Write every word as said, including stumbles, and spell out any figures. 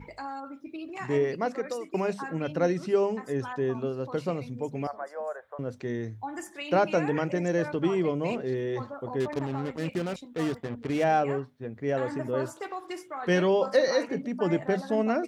de, más que todo, como es una tradición, este, los, las personas un poco más mayores son las que tratan de mantener esto vivo, ¿no? Eh, porque como mencionas, ellos se han criado, se han criado haciendo esto. Pero este tipo de personas